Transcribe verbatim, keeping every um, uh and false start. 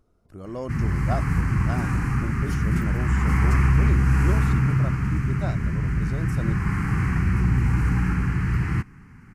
Alloggio, un gatto, un cane, un pesciolino rosso con non si potrà più vietare la loro presenza nel